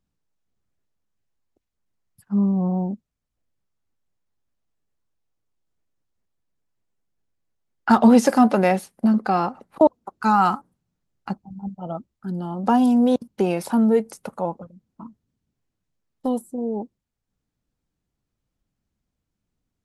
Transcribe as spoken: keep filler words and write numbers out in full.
そう。あ、美味しかったです。なんか、フォーとか、あとなんだろう、あの、バインミーっていうサンドイッチとかわかりますか？そうそう。